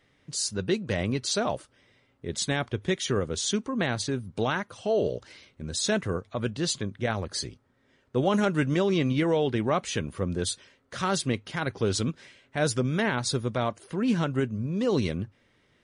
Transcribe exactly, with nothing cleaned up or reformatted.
It's the Big Bang itself. It snapped a picture of a supermassive black hole in the center of a distant galaxy. The one hundred million year old eruption from this cosmic cataclysm has the mass of about three hundred million